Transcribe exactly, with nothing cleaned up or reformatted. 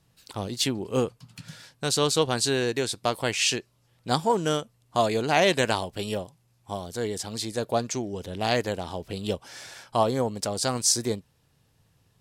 好，一七五二，那时候收盘是六十八块四。然后呢，好，有 Line 的好朋友，好，这也长期在关注我的 Line 的好朋友，好，因为我们早上十点